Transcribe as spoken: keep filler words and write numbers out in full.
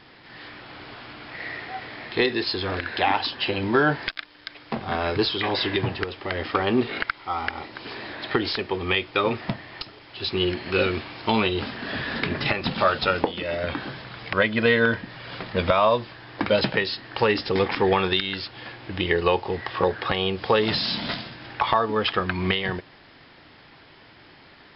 Okay, this is our gas chamber. Uh, this was also given to us by a friend. Uh, it's pretty simple to make though. Just need the only intense parts are the uh, regulator, the valve. The best place, place to look for one of these would be your local propane place. A hardware store may or may